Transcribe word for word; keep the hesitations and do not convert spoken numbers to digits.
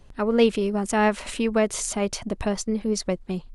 I will leave you, as I have a few words to say to the person who is with me.